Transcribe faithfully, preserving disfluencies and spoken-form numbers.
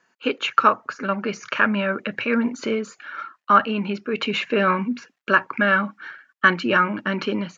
Hitchcock's longest cameo appearances are in his British films Blackmail and Young and Innocent.